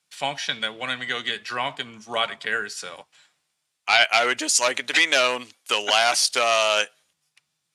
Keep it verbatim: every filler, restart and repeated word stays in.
function that wanted me to go get drunk and ride a carousel. I, I would just like it to be known, the last uh,